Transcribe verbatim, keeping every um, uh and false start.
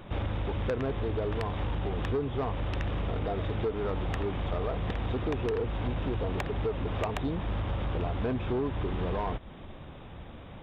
pour permettre également aux jeunes gens dans le secteur rural de trouver du travail. Ce que j'ai expliqué dans le secteur de camping, c'est la même chose que nous allons